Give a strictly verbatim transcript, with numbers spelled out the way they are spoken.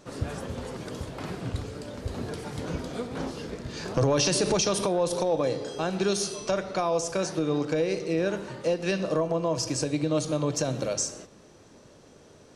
Ruošiasi po šios kovos kovai Andrius Tarkauskas, du vilkai, ir Edvin Romanovskis, Savigynos menų centras.